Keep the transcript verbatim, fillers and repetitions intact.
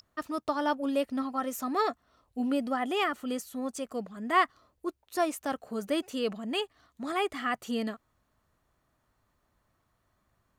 आफ्नो तलब उल्लेख नगरेसम्म उम्मेद्वारले आफूले सोचेको भन्दा उच्च स्तर खोज्दै थिए भन्ने मलाई थाहा थिएन।